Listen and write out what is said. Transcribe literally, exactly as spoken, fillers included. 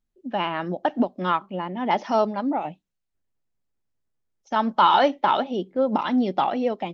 và một ít bột ngọt là nó đã thơm lắm rồi. Xong tỏi, tỏi thì cứ bỏ nhiều tỏi vô càng